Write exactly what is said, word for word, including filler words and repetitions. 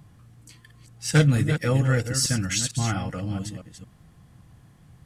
Suddenly the elder at the centre smiled almost.